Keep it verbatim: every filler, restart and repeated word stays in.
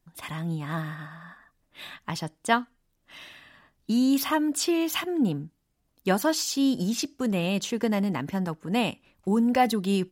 사랑이야. 아셨죠? 이삼칠삼 님. 여섯 시 이십 분에 출근하는 남편 덕분에 온 가족이